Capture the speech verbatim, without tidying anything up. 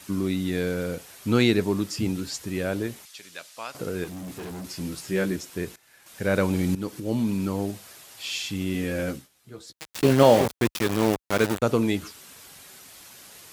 lui uh, noi revoluții industriale, cea de-a patra revoluție industrială este crearea unui nou, om nou și uh, e o specie nouă, o specie nouă, care rezultatul unei